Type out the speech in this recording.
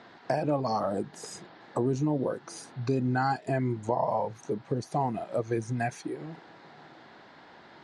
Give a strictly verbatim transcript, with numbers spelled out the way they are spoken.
Adelard's original works did not involve the persona of his nephew.